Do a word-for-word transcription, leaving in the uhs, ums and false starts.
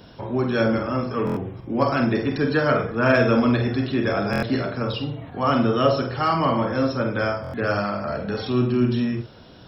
ko jami'an tsaro wa'anda ita jihar za ya zama na ita ke da alhaki a kansu, wa'anda za su kama ma 'yan sanda da sojoji